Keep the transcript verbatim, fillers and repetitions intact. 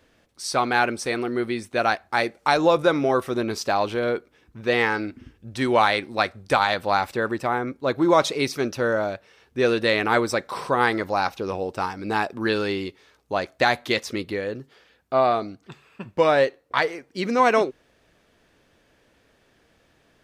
some Adam Sandler movies that I, I, I love them more for the nostalgia than do I like die of laughter every time. Like we watched Ace Ventura the other day and I was like crying of laughter the whole time. And that really like, that gets me good. Um, but I, even though I don't